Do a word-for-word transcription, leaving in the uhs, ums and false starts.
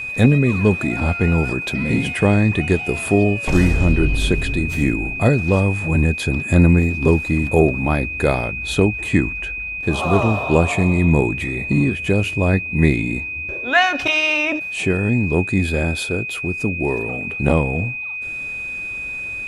Enemy Loki hopping over to me. He's trying to get the full three hundred sixty view. I love when it's an enemy Loki. Oh my god, so cute. His little blushing emoji. He is just like me. Loki! Sharing Loki's assets with the world. No.